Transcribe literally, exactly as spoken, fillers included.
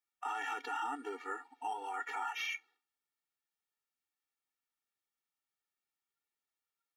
I had to hand over all our cash.